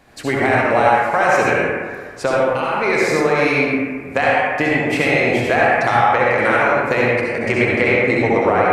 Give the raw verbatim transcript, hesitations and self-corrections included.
So we've had a black president. So obviously that didn't change that topic, and I don't think giving gay people the right